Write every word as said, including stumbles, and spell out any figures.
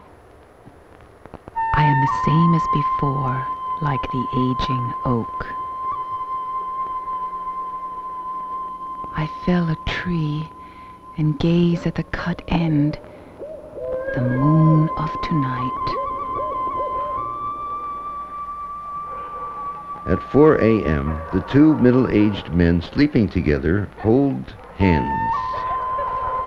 I am the same as before, like the aging oak. I fell a tree and gaze at the cut end, the moon of tonight. At four a m, the two middle-aged men sleeping together hold hands.